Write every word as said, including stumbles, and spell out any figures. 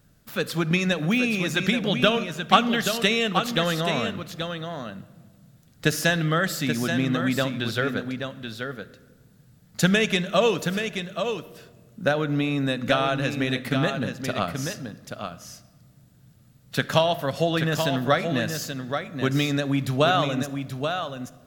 Prophets would mean that we as a people don't understand what's going on. What's going on. To send mercy to would send mean that we don't deserve it. We don't deserve it. To make an oath, to make an oath, that would mean that God has made a commitment to us. Commitment to us. To call for holiness and rightness would mean that we dwell and that we dwell in